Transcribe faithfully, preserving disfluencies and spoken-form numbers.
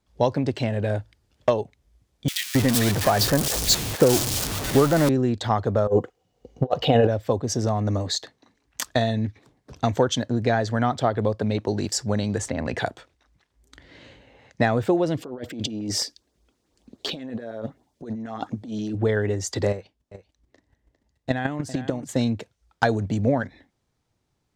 Welcome to Canada. Oh, you didn't read the fine print? So we're going to really talk about what Canada focuses on the most. And unfortunately, guys, we're not talking about the Maple Leafs winning the Stanley Cup. Now, if it wasn't for refugees, Canada would not be where it is today. And I honestly don't think I would be born.